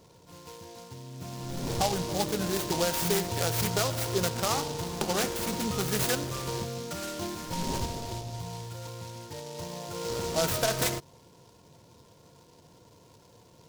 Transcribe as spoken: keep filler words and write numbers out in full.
How important it is to wear seatbelts in a car, correct seating position, uh, static